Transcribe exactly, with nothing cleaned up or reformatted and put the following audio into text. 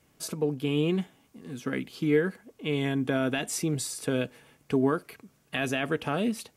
Adjustable gain is right here, and uh, that seems to, to work as advertised.